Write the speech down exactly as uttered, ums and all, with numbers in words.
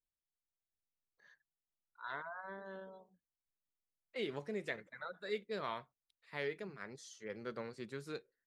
啊，哎，我跟你讲，讲到这一个哦，还有一个蛮悬的东西，就是